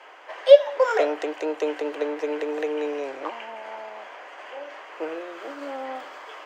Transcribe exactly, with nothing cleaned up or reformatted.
Ting ting ting ting ting ting ting ting ting.